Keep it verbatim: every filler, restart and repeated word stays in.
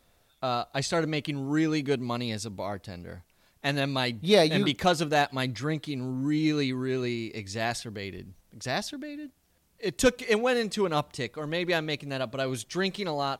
uh, I started making really good money as a bartender. And then my yeah, you, and because of that, my drinking really, really exacerbated. Exacerbated? It took it went into an uptick, or maybe I'm making that up. But I was drinking a lot